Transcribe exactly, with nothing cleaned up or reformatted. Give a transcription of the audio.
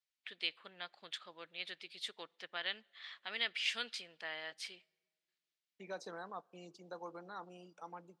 একটু দেখুন না, খোঁজ খবর নিয়ে যদি কিছু করতে পারেন। আমি না ভীষণ চিন্তায় আছি। ঠিক আছে ম্যাম, আপনি চিন্তা করবেন না, আমি আমার দিক